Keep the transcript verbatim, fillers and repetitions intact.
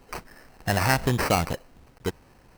and a half inch socket.